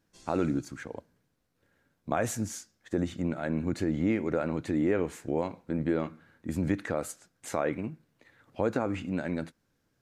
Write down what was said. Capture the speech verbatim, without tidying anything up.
Hallo liebe Zuschauer. Meistens stelle ich Ihnen einen Hotelier oder eine Hoteliere vor, wenn wir diesen Vidcast zeigen. Heute habe ich Ihnen einen ganz